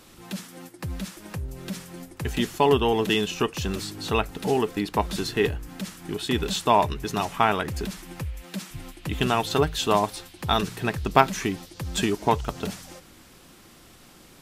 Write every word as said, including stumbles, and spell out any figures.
If you've followed all of the instructions, select all of these boxes here. You'll see that Start is now highlighted. You can now select Start and connect the battery to your quadcopter.